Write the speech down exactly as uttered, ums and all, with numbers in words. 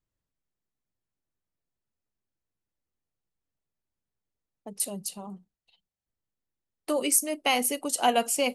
अच्छा अच्छा। तो इसमें पैसे कुछ अलग से